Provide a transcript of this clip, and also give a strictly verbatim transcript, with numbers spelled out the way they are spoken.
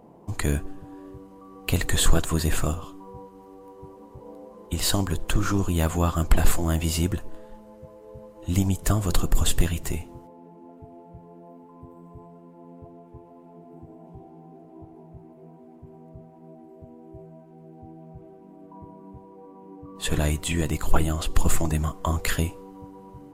que, quels que soient vos efforts, il semble toujours y avoir un plafond invisible limitant votre prospérité. Cela est dû à des croyances profondément ancrées